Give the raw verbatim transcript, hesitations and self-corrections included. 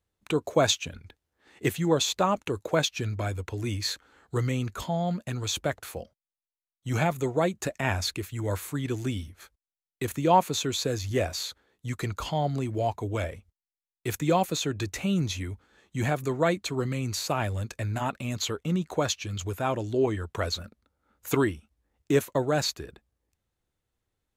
or questioned. If you are stopped or questioned by the police, remain calm and respectful. You have the right to ask if you are free to leave. If the officer says yes, you can calmly walk away. If the officer detains you, you have the right to remain silent and not answer any questions without a lawyer present. three. If arrested,